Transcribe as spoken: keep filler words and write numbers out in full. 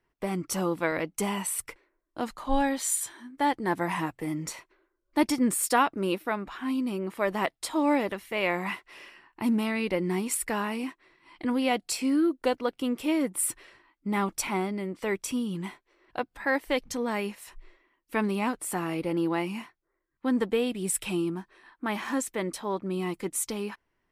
bent over a desk. Of course, that never happened. That didn't stop me from pining for that torrid affair. I married a nice guy, and we had two good-looking kids, now ten and thirteen. A perfect life. From the outside, anyway. When the babies came, my husband told me I could stay